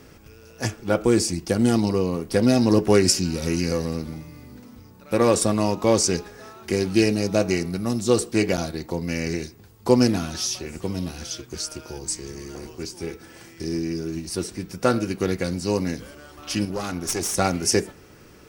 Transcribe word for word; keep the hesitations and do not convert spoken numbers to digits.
Eh, la poesia, chiamiamolo, chiamiamolo poesia, io, però sono cose che viene da dentro, non so spiegare come, come nasce, come nasce queste cose, queste, eh, sono scritte tante di quelle canzoni, cinquanta, sessanta, settanta,